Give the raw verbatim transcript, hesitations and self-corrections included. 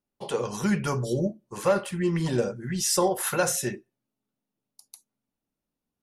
rue de Brou, vingt-huit mille huit cents Flacé